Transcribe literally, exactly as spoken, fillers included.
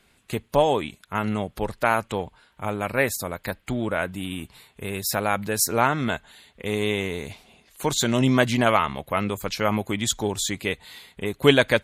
che poi hanno portato all'arresto, alla cattura di eh, Salah Abdeslam. Eh, forse non immaginavamo, quando facevamo quei discorsi, che eh, quella cattura